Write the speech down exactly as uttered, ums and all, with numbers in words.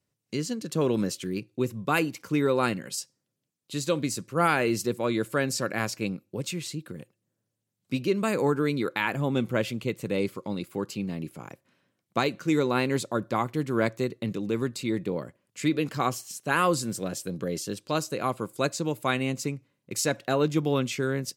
isn't a total mystery with bite clear aligners. Just don't be surprised if all your friends start asking, what's your secret? Begin by ordering your at-home impression kit today for only fourteen ninety-five. Bite clear aligners are doctor-directed and delivered to your door. Treatment costs thousands less than braces, plus they offer flexible financing, accept eligible insurance,